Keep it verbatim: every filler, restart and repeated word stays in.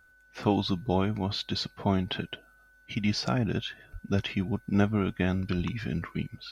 Though the boy was disappointed, he decided that he would never again believe in dreams.